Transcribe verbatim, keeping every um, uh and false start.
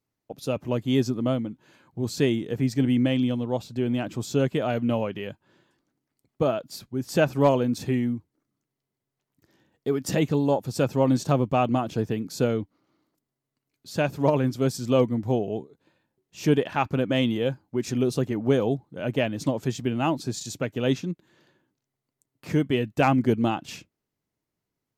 pops up like he is at the moment. We'll see if he's going to be mainly on the roster doing the actual circuit. I have no idea. But with Seth Rollins, who it would take a lot for Seth Rollins to have a bad match, I think. So Seth Rollins versus Logan Paul, should it happen at Mania, which it looks like it will, again, it's not officially been announced, it's just speculation, could be a damn good match.